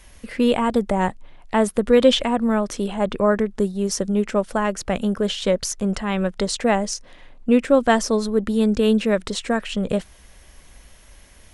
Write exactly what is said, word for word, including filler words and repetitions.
decree added that, as the British Admiralty had ordered the use of neutral flags by English ships in time of distress, neutral vessels would be in danger of destruction if